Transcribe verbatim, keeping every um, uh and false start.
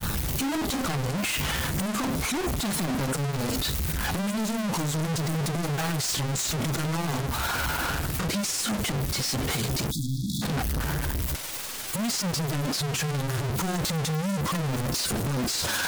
If you went to college, then you got plenty of feedback on it. And his uncles wanted him to be a barrister and study the law. But he sort of dissipated. Recent events in China have brought into new prominence at once